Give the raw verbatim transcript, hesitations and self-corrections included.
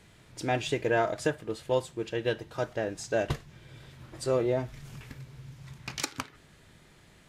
It's managed to take it out, except for those floats, which I did to cut that instead. So yeah.